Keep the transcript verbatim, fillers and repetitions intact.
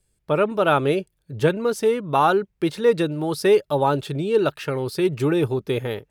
परंपरा में, जन्म से बाल पिछले जन्मों से अवांछनीय लक्षणों से जुड़े होते हैं।